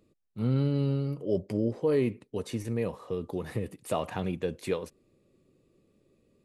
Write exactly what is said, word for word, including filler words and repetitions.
嗯，我不会，我其实没有喝过那个澡堂里的酒，